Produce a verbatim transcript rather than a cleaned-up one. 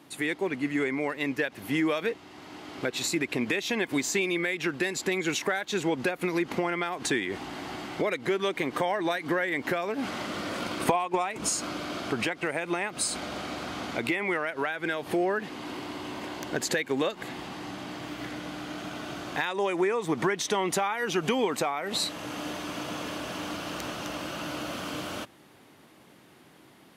this vehicle to give you a more in-depth view of it. Let you see the condition. If we see any major dents, dings, or scratches, we'll definitely point them out to you. What a good looking car, light gray in color. Fog lights, projector headlamps. Again, we are at Ravenel Ford. Let's take a look. Alloy wheels with Bridgestone tires or Dueler tires.